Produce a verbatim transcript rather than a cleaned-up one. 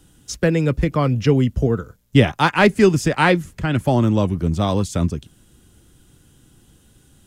spending a pick on Joey Porter. Yeah, I, I feel the same. I've kind of fallen in love with Gonzalez. Sounds like